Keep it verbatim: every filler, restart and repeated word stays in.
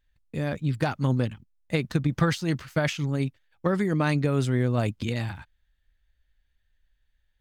uh, you've got momentum. It could be personally or professionally, wherever your mind goes where you're like, yeah,